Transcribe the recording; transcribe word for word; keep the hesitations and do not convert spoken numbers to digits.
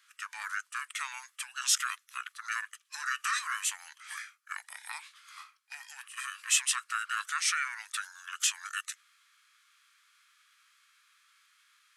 Jag bara ryckte ut kannan, tog en skvätt med lite mjölk. Hörru du då, sa hon. Jag bara, va? Och, och som sagt, jag kanske gör någonting liksom ett